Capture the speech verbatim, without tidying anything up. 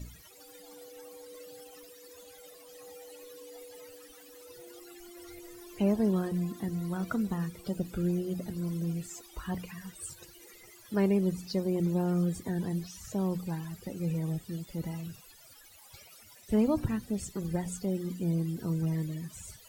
Hey everyone, and welcome back to the Breathe and Release podcast. My name is Jillian Rose, and I'm so glad that you're here with me today. Today we'll practice resting in awareness,